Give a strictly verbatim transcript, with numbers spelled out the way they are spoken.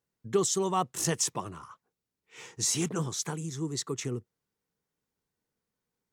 doslova předspaná. Z jednoho z talířů vyskočil